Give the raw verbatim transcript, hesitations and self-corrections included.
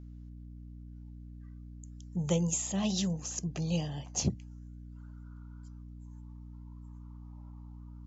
Да не союз, блядь.